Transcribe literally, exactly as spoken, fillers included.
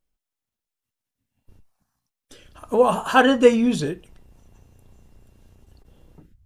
Well, how did they use it?